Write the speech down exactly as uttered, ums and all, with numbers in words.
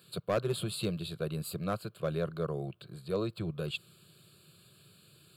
по адресу семьдесят один семнадцать Валерго Роуд. Сделайте удачно.